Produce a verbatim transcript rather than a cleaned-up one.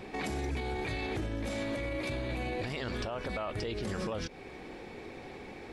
Man, talk about taking your flush